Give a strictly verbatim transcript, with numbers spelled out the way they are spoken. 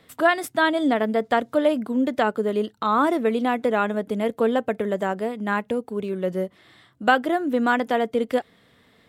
ஆப்கானிஸ்தானில் நடந்த தற்கொலை குண்டு தாக்குதலில் ஆறு வெளிநாட்டு இராணுவத்தினர் கொல்லப்பட்டுள்ளதாக நாட்டோ கூறியுள்ளது. பக்ரம் விமான தளத்திற்கு